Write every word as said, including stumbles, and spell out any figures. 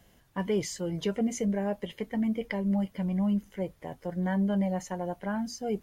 Adesso il giovane sembrava perfettamente calmo e camminò in fretta, tornando nella sala da pranzo e